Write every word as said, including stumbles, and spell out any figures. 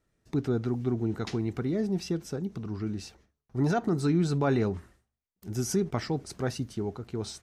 Испытывая друг к другу никакой неприязни в сердце, они подружились. Внезапно Цзюй заболел. Цзыци пошел спросить его, как его